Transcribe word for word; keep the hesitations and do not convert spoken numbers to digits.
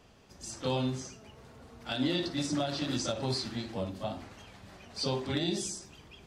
stones, and yet this machine is supposed to be confirmed. So please,